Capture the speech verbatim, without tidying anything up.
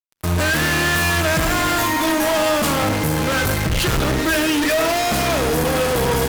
And I'm the one that should have been yours.